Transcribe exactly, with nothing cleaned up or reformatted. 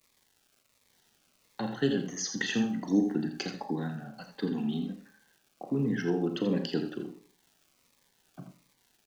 Après la destruction du groupe de Kakuan à Tonomine, Kun et Jo retournent à Kyoto.